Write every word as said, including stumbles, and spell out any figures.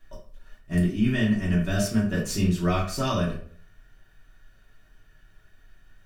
And even an investment that seems rock solid